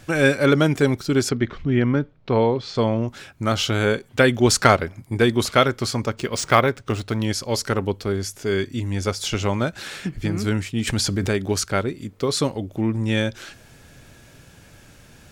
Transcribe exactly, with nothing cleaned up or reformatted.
Elementem, który sobie klejemy, to są nasze dajgłoskary. Dajgłoskary to są takie Oscary, tylko że to nie jest Oscar, bo to jest imię zastrzeżone, mhm. więc wymyśliliśmy sobie dajgłoskary i to są ogólnie